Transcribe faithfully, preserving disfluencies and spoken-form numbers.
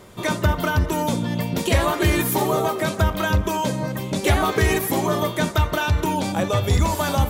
Cantar pra tu, que é uma beautiful, eu vou cantar pra tu, que é uma beautiful, eu vou cantar pra tu. I love you, I love